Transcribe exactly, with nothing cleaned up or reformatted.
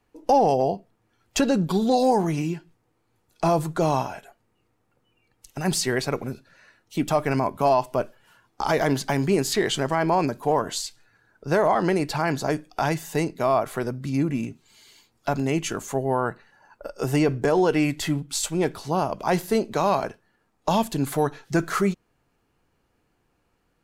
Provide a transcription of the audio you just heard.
all to the glory of God. And I'm serious. I don't want to keep talking about golf, but I, I'm, I'm being serious. Whenever I'm on the course, there are many times I, I thank God for the beauty of nature, for the ability to swing a club. I thank God often for the creation